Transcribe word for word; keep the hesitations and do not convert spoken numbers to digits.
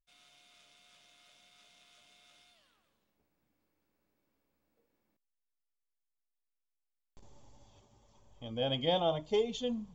And then again, on occasion,